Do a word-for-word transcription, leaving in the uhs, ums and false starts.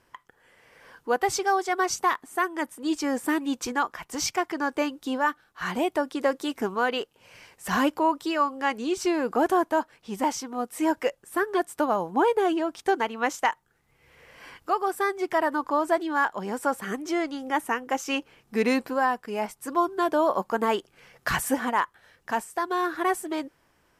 私がお邪魔したさんがつにじゅうさんにちの葛飾区の天気は晴れ時々曇り。最高気温がにじゅうごどと日差しも強く、さんがつとは思えない陽気となりました。ごごさんじからの講座にはおよそさんじゅうにんが参加し、グループワークや質問などを行い、カスハラ、カスタマーハラスメント